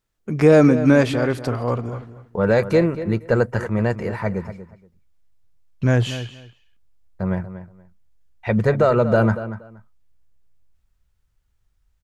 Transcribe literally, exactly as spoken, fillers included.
جامد، ماشي، عرفت الحوار ده. ولكن ليك ثلاث تخمينات ايه الحاجة دي. ماشي. تمام. تحب تبدأ ولا أبدأ أنا؟